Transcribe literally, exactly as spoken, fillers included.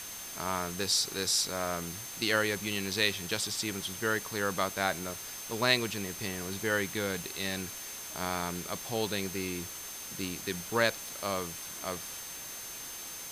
uh, this this um, the area of unionization. Justice Stevens was very clear about that, and the, the language in the opinion was very good in um, upholding the the the breadth of of